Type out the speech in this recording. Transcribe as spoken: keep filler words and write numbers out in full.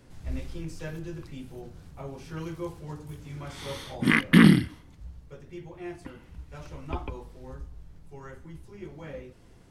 And the king said unto the people, I will surely go forth with you myself also. But the people answered, Thou shalt not go forth, for if we flee away,